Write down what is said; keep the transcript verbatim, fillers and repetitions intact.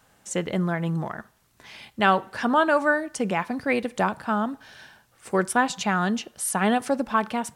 in learning more. Now, come on over to gaffin creative dot com forward slash challenge, sign up for the podcast